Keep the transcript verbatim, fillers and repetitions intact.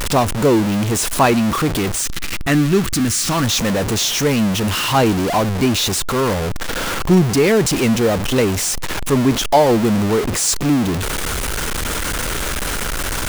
off goading his fighting crickets, and looked in astonishment at the strange and highly audacious girl, who dared to enter a place from which all women were excluded.